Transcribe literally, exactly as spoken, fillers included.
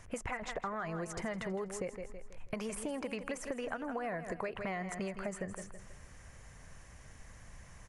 His patched eye was turned towards it, and he seemed to be blissfully unaware of the great man's near presence.